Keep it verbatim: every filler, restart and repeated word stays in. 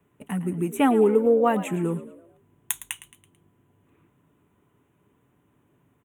agbègbè tí àwọn olówó wà jùlọ.